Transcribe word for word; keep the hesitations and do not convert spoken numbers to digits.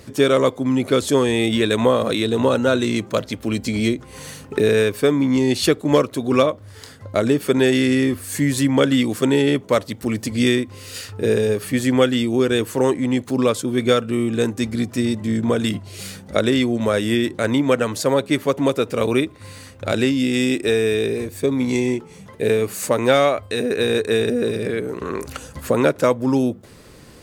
Terre à la communication et yelema yelema n'ale parti politique ye fɛn min ye Cheikh Oumar Togola ale fɛnɛ ye Fusi Mali o fɛnɛ ye parti politique ye Fusi Mali o yɛrɛ Front Uni pour la sauvegarde de l'intégrité du Mali ale ye o maa ye ani Madame Samake Fatoumata Traoré ale ye fɛn min ye fanga fanga taabolo